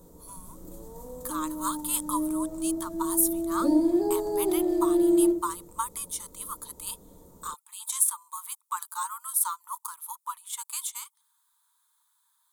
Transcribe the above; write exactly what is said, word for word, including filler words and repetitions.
કાઢવા કે અવરોધની તપાસ વિના એમ્બેડેડ પાણીની પાઇપ માટે જતી વખતે આપણે જે સંભવિત પડકારોનો સામનો કરવો પડી શકે છે